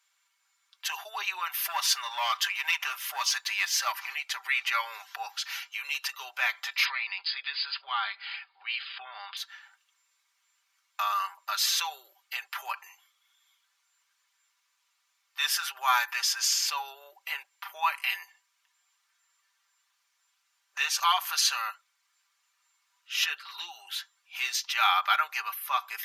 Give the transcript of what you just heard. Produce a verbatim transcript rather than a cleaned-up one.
To who are you enforcing the law to? You need to enforce it to yourself. You need to read your own books. You need to go back to training. See, this is why reforms um, are so important. This is why this is so important. This officer should lose his job. I don't give a fuck if